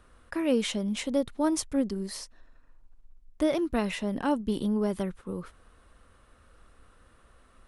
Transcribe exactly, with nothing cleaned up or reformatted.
Curation should at once produce the impression of being weatherproof.